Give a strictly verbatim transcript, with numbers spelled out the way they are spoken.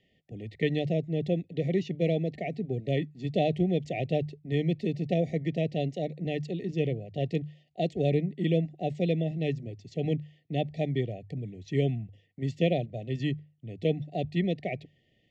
ፖለቲከኛታት ነቶም ድሕሪ ሽበራዊ መጥቃዕቲ ቦርዳይ ዝተኣቱ መብጻዕታት ንምትእትታው ሕግታት አንጻር ናይ ጽልኢ ዘረባታትን ኣጽዋርን ኢሎም ኣብ ፈለማ ናይ ዝመጽእ ሰሙን ናብ ካምቤራ ክምለሱ እዮም። ሚስተር ኣልባኒዚ ነቶም ኣብቲ መጥቃዕቲ